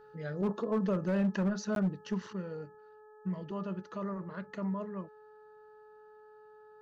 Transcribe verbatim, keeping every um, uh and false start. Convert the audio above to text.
يعني ورك اوردر ده انت مثلا بتشوف آه، الموضوع ده بيتكرر معاك كام مرة؟